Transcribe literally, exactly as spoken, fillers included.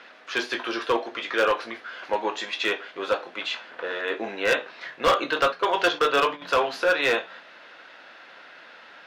Wszyscy, którzy chcą kupić grę Rocksmith, mogą oczywiście ją zakupić u mnie. No i dodatkowo też będę robił całą serię